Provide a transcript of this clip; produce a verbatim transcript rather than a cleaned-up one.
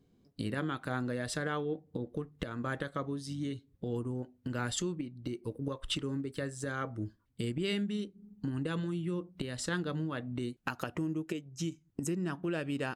era Makanga yasalawo okutta Mbaatakabuzi ye olwo ng'asuubidde okugwa ku kirombe kya zaabu. Ebyembi munda mu yo teyasangamu wadde akatundu k'eggi. Nze nakulabira